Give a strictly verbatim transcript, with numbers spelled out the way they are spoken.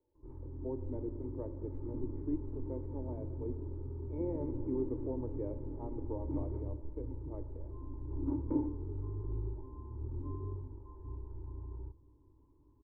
sports medicine practitioner who treats professional athletes, and he was a former guest on the Brawn Body Health Fitness Podcast.